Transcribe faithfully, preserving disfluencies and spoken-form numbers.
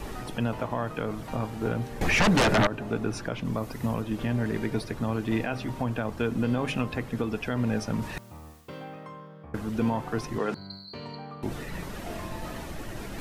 It's been at the heart of, of the, should be at the heart of the discussion about technology generally, because technology, as you point out, the, the notion of technical determinism, democracy, or